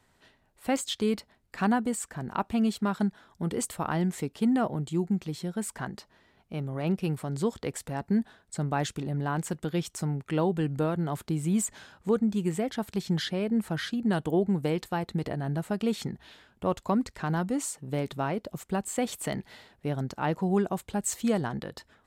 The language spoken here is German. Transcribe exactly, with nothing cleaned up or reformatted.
Fest steht, Cannabis kann abhängig machen und ist vor allem für Kinder und Jugendliche riskant. Im Ranking von Suchtexperten, zum Beispiel im Lancet-Bericht zum Global Burden of Disease, wurden die gesellschaftlichen Schäden verschiedener Drogen weltweit miteinander verglichen. Dort kommt Cannabis weltweit auf Platz sechzehn, während Alkohol auf Platz vier landet.